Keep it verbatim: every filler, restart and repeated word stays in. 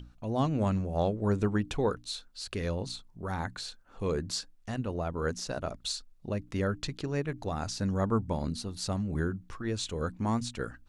Along one wall were the retorts, scales, racks, hoods, and elaborate setups, like the articulated glass and rubber bones of some weird prehistoric monster.